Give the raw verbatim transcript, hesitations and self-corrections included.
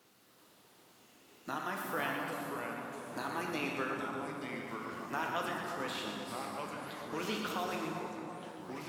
Not my friend, not my neighbor, not other Christians. What is he calling